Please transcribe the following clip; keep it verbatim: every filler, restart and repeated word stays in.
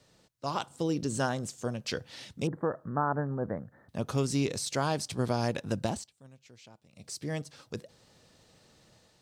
thoughtfully designed furniture made for modern living. Now, Cozy strives to provide the best furniture shopping experience with